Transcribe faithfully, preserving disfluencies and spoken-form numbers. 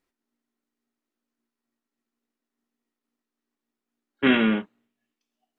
Hımm.